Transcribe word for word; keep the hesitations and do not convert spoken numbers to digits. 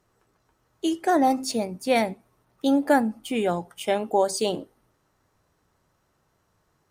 依个人浅见应更具有全国性